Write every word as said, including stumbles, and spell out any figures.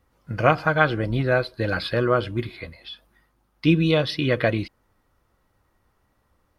ráfagas venidas de las selvas vírgenes, tibias y acariciadas